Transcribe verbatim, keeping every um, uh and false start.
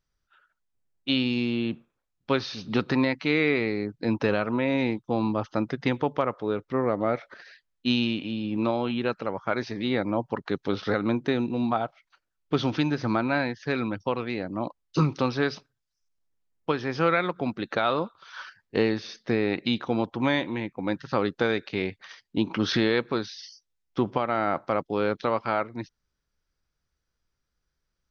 Y pues yo tenía que enterarme con bastante tiempo para poder programar y, y no ir a trabajar ese día, ¿no? Porque pues realmente en un bar, pues un fin de semana es el mejor día, ¿no? Entonces, pues eso era lo complicado. Este, y como tú me, me comentas ahorita de que inclusive pues tú para, para poder trabajar